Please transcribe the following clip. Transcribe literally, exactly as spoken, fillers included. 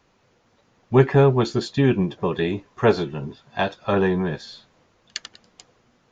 Wicker was the student body president at Ole Miss.